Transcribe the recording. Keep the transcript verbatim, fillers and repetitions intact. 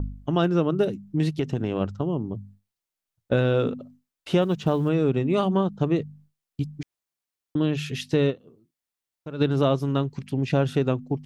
Ama aynı zamanda müzik yeteneği var, tamam mı? Ee, Piyano çalmayı öğreniyor ama tabii gitmiş işte Karadeniz ağzından kurtulmuş, her şeyden kurtulmuş.